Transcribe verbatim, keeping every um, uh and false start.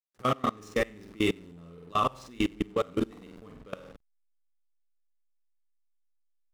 tone on this game has been, you know, obviously we weren't losing at any point, but